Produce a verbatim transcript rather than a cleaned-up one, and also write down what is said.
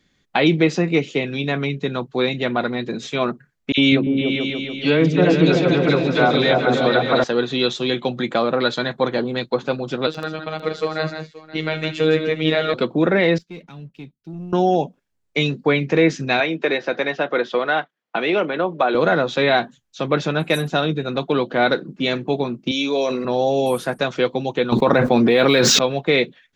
Hay veces que genuinamente no pueden llamar mi atención. Y, y yo he visto la situación de preguntarle a personas para saber si yo soy el complicado de relaciones, porque a mí me cuesta mucho relacionarme con las personas y me han dicho de que, mira, lo que ocurre es que aunque tú no encuentres nada interesante en esa persona, amigo, al menos valórala. O sea, son personas que han estado intentando colocar tiempo contigo, no, o sea, es tan feo como que no corresponderles, somos que